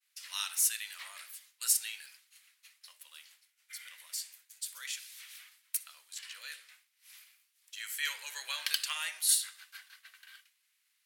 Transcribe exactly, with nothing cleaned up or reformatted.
a lot of sitting, a lot of listening, and hopefully it's been a blessing, inspiration. I always enjoy it. Do you feel overwhelmed at times?